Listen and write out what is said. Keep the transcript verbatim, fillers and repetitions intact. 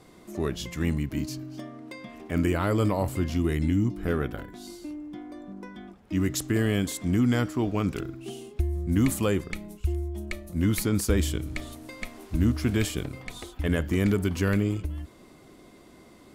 for its dreamy beaches, and the island offered you a new paradise. You experienced new natural wonders, new flavors, new sensations, new traditions, and at the end of the journey,